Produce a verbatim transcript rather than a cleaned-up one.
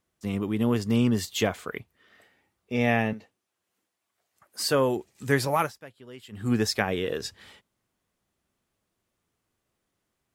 name, but we know his name is Jeffrey. And so there's a lot of speculation who this guy is.